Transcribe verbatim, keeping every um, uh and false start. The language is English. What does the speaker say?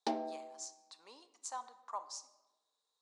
Yes, to me it sounded promising.